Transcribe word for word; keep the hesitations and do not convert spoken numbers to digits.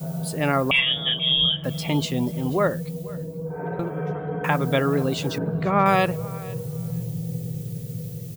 in our life, attention and work. Have a better relationship with God.